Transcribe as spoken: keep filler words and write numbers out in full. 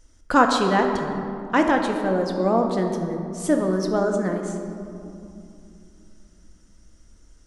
Caught you that time. I thought you fellows were all gentlemen, civil as well as nice.